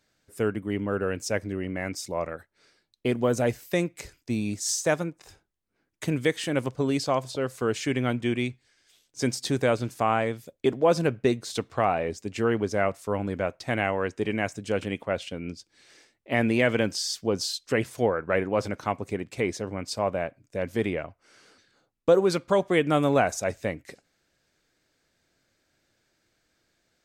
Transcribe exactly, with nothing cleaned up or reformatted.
third degree murder and second degree manslaughter. It was, I think, the seventh conviction of a police officer for a shooting on duty since two thousand five. It wasn't a big surprise. The jury was out for only about ten hours. They didn't ask the judge any questions. And the evidence was straightforward, right? It wasn't a complicated case. Everyone saw that that video. But it was appropriate nonetheless, I think.